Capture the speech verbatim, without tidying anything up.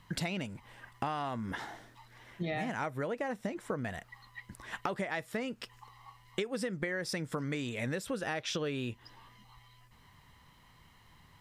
entertaining. Um, yeah. Man, I've really got to think for a minute. Okay, I think it was embarrassing for me, and this was actually